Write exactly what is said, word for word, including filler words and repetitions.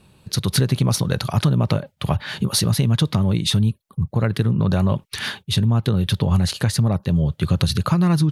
ちょっと連れてきますのでとか、後でまたとか、今すいません、今ちょっとあの一緒に来られてるので、あの、一緒に回ってるのでちょっとお話聞かせてもらってもっていう形で必ず